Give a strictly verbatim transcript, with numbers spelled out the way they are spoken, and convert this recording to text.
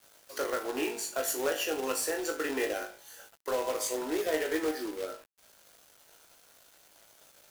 Els tarragonins assoleixen l'ascens a primera, però el barceloní gairebé no juga.